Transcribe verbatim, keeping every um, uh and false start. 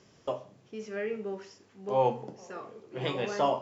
He's wearing both both sock your one